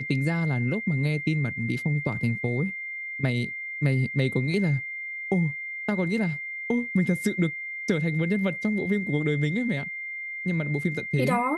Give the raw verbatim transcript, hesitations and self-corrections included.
Tính ra là lúc mà nghe tin mà bị phong tỏa thành phố ấy, mày mày mày có nghĩ là ô, tao còn nghĩ là ô mình thật sự được trở thành một nhân vật trong bộ phim của cuộc đời mình ấy mày ạ. Nhưng mà bộ phim tận Thì thế đó,